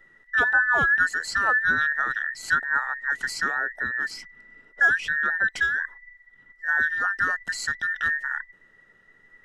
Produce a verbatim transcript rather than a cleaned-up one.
Illinois doesn't sound very northern, starting off with the sour goose. Version number two. Now you got the second invert.